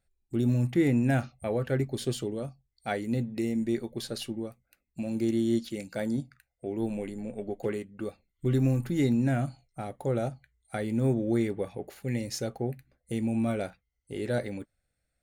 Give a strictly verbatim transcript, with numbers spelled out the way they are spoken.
Buli muntu yenna awatali kusosolwa ayina eddembe okusasulwa mu ngeri ey'ekyenkanyi olw'omulimu ogukoleddwa. Buli muntu yenna akola ayina obuweebwa okufuna ensako emumala era emu